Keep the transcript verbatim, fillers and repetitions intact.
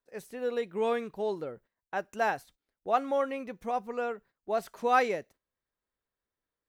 steadily growing colder. At last, one morning the propeller was quiet.